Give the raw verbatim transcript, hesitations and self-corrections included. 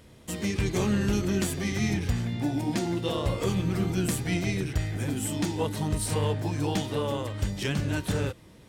Bir gönlümüz bir, burada ömrümüz bir. Mevzu vatansa bu yolda cennete